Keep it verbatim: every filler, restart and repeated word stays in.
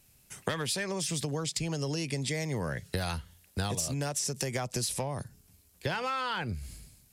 Remember, Saint Louis was the worst team in the league in January. Yeah. Now it's look. nuts that they got this far. Come on.